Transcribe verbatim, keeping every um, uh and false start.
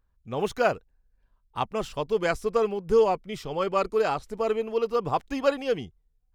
নমস্কার, আপনার শত ব্যস্ততার মধ্যেও আপনি সময় বার করে আসতে পারবেন বলে তো ভাবতেই পারিনি আমি!